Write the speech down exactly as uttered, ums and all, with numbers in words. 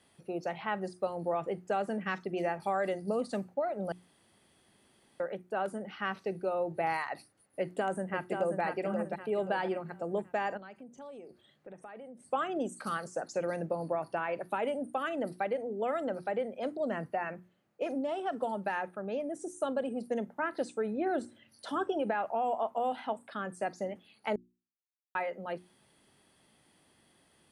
foods. I have this bone broth. It doesn't have to be that hard. And most importantly, it doesn't have to go bad. It doesn't have to go bad. You don't have to feel bad. You don't have to look bad. And I can tell you that if I didn't find these concepts that are in the bone broth diet, if I didn't find them, if I didn't learn them, if I didn't implement them, it may have gone bad for me. And this is somebody who's been in practice for years talking about all, all health concepts and, and diet and life.